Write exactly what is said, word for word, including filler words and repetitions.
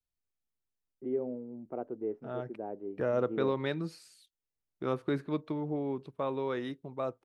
Cria um prato desse na sua Ah, cidade aí, me cara, diga pelo aí. menos pelas coisas que tu, tu falou aí, com batata